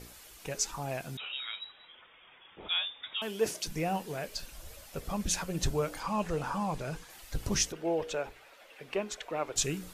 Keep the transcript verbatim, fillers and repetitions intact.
gets higher. And I lift the outlet, the pump is having to work harder and harder to push the water against gravity